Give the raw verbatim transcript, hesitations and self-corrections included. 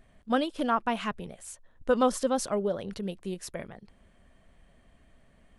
Money cannot buy happiness, but most of us are willing to make the experiment.